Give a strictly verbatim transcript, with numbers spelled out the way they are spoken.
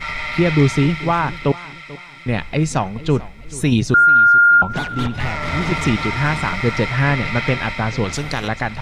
เทียบดูซิว่าตัวเนี่ยไอ้ สองจุดสี่ศูนย์ กับ ดี แท็ก ยี่สิบสี่จุดห้าสาม เจ็ด เจ็ด ห้าเนี่ยมันเป็นอัตราส่วนซึ่งกันและกัน